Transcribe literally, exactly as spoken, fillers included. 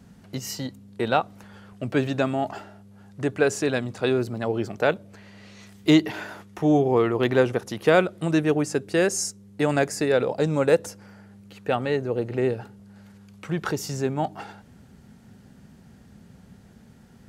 ici et là. On peut évidemment déplacer la mitrailleuse de manière horizontale. Et pour le réglage vertical, on déverrouille cette pièce et on a accès alors à une molette qui permet de régler plus précisément